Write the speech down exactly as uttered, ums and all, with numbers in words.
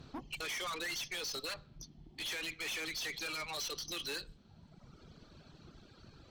Şu anda iç piyasada üçerlik beşerlik çeklerle mal satılırdı.